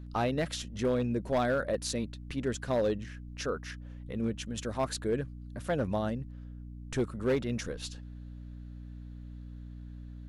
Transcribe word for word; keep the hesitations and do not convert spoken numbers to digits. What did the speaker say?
I next joined the choir at Saint Peter's College Church, in which Mister Hawksgood, a friend of mine, took great interest.